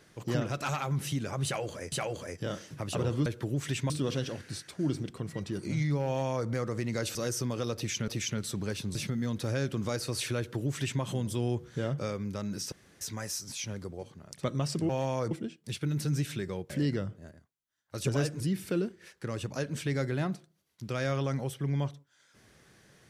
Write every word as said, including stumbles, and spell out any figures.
Auch cool. Ja. Hat, haben viele, habe ich auch, ey. Ich auch, ey. Ja. Hab ich aber auch. Da wirst, beruflich machst du wahrscheinlich auch des Todes mit konfrontiert. Ne? Ja, mehr oder weniger. Ich weiß immer relativ schnell, relativ schnell zu brechen. Sich mit mir unterhält und weiß, was ich vielleicht beruflich mache und so, ja. ähm, dann ist das meistens schnell gebrochen. Halt. Was machst du beruflich? Oh, ich bin Intensivpfleger. Pfleger? Ja, ja. Also ich das heißt Intensivfälle? Genau, ich habe Altenpfleger gelernt, drei Jahre lang Ausbildung gemacht.